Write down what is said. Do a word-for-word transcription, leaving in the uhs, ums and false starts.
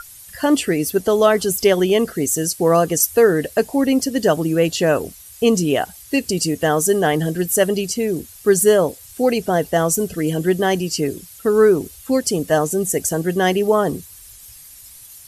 Countries with the largest daily increases for August third, according to the W H O. India, fifty-two thousand nine hundred seventy-two. Brazil, forty-five thousand three hundred ninety-two. Peru, fourteen thousand six hundred ninety-one.